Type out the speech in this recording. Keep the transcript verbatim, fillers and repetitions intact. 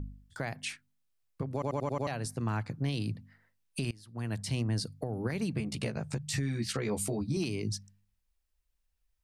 scratch. But what, what, what, what does the market need is when a team has already been together for two, three or four years,